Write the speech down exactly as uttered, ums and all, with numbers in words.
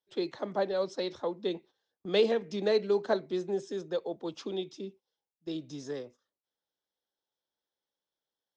to a company outside Gauteng may have denied local businesses the opportunity they deserve.